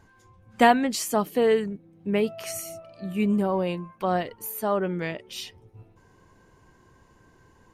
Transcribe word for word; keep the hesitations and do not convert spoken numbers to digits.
Damage suffered makes you knowing, but seldom rich.